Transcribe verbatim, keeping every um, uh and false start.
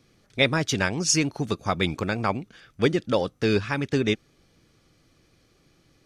Ngày mai trời nắng, riêng khu vực Hòa Bình có nắng nóng với nhiệt độ từ hai mươi tư đến